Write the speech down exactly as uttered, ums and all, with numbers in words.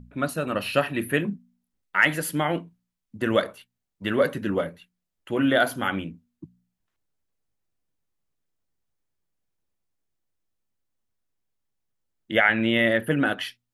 مثلا رشح لي فيلم عايز اسمعه دلوقتي دلوقتي دلوقتي، تقول لي اسمع مين؟ يعني فيلم اكشن.